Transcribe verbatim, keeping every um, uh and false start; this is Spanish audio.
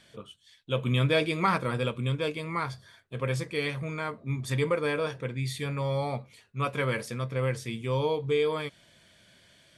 la opinión de alguien más, a través de la opinión de alguien más. Me parece que es una, sería un verdadero desperdicio no, no atreverse, no atreverse. Y yo veo en